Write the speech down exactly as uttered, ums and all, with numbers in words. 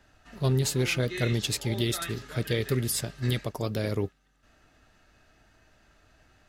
Он не совершает кармических действий, хотя и трудится, не покладая рук.